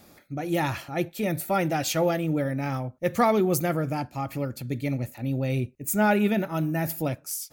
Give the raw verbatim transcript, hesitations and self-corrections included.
But yeah, I can't find that show anywhere now. It probably was never that popular to begin with anyway. It's not even on Netflix.